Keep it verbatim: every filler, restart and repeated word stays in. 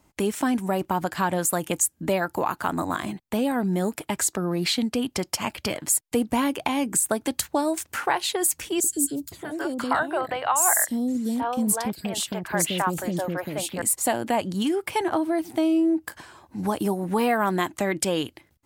They find ripe avocados like it's their guac on the line. They are milk expiration date detectives. They bag eggs like the twelve precious pieces of cargo, of cargo they are. They are. So let, so Instacart, let Instacart shoppers overthink it so that you can overthink what you'll wear on that third date.